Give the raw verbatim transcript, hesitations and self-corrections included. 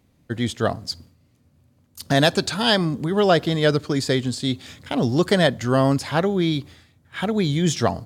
introduce drones. And at the time, we were like any other police agency, kind of looking at drones. How do we, how do we use drones?